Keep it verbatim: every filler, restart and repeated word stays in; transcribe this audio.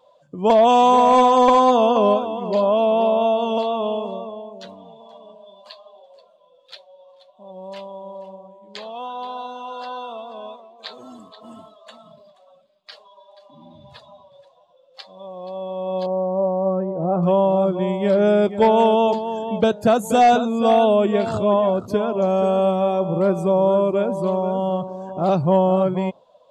وای وای اهالی قوم به تسلای خاطرم رضا رضا اهالی